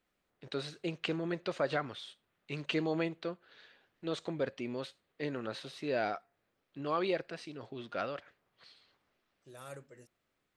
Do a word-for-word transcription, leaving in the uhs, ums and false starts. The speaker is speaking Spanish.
Entonces, ¿en qué momento fallamos? ¿En qué momento nos convertimos en una sociedad no abierta, sino juzgadora? Claro, pero